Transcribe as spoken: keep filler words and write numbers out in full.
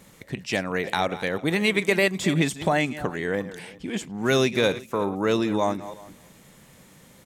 could generate out of there. We didn't even get into his playing career, and he was really good for a really long